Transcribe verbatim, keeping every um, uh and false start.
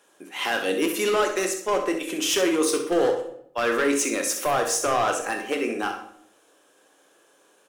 heaven. If you like this pod, then you can show your support by rating us five stars and hitting that